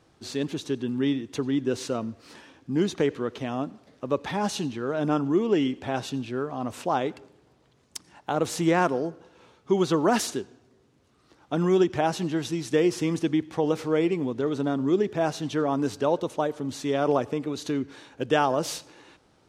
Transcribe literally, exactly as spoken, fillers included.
was interested in read, to read this um, newspaper account of a passenger, an unruly passenger on a flight out of Seattle who was arrested. Unruly passengers these days seems to be proliferating. Well, there was an unruly passenger on this Delta flight from Seattle, I think it was to uh, Dallas,